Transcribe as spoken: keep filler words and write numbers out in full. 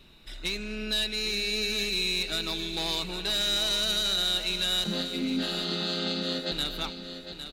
إنني أنا الله لا إله إلا أنا